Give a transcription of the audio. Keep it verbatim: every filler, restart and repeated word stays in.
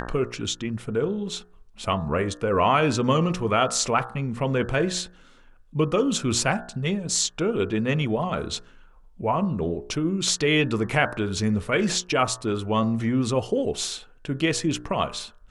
purchased infidels. Some raised their eyes a moment without slackening from their pace, but those who sat ne'er stirred in any wise. One or two stared the captives in the face, just as one views a horse to guess his price.